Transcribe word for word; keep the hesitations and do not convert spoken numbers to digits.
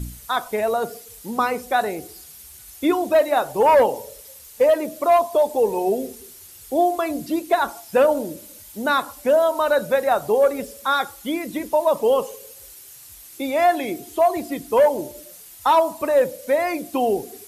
aquelas mais carentes. E o vereador, ele protocolou uma indicação na Câmara de Vereadores aqui de Paulo Afonso. E ele solicitou ao prefeito